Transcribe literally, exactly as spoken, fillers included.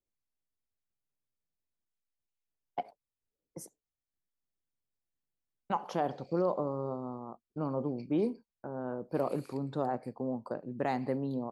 Eh, s- no, certo, quello eh, non ho dubbi, eh, però il punto è che comunque il brand è mio